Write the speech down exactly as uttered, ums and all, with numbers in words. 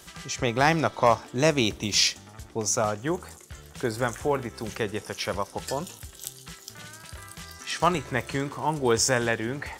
És még Lime-nak a levét is hozzáadjuk. Közben fordítunk egyet a csevapokon. És van itt nekünk angol zellerünk,